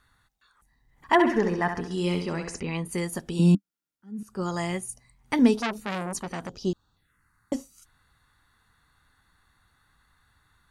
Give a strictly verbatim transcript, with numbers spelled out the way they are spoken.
I would really love to hear your experiences of being unschoolers and making friends with other people.